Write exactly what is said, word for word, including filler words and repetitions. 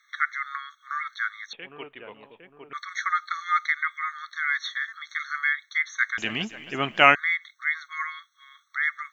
জন্য অনুরোধ জানিয়েছে কর্তৃপক্ষ। প্রথম শনাক্ত হওয়া কেন্দ্রগুলোর মধ্যে রয়েছে মিকেলহামের কিডস একাডেমি এবং টার্নেট, গ্রিনসবরো ও ব্রেব্রুক